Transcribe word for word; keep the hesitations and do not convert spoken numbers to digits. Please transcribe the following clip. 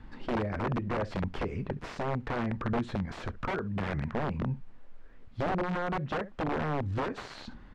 he added, addressing Kate, at the same time producing a superb diamond ring. "You will not object to wearing this?"